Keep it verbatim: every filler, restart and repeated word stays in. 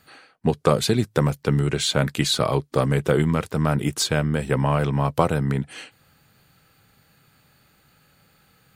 Mutta selittämättömyydessään kissa auttaa meitä ymmärtämään itseämme ja maailmaa paremmin